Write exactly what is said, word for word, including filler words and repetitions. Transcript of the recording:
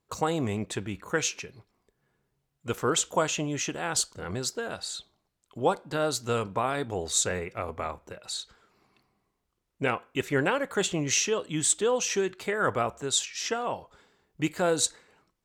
claiming to be Christian, the first question you should ask them is this: what does the Bible say about this? Now, if you're not a Christian, you, should, you still should care about this show, because